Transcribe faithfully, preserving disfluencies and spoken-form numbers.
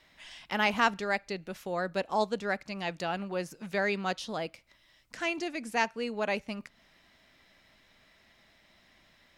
And I have directed before, but all the directing I've done was very much like kind of exactly what I think